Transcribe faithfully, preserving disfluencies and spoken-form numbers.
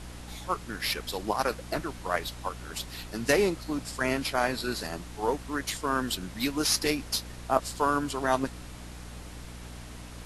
partnerships, a lot of enterprise partners, and they include franchises and brokerage firms and real estate uh, firms around the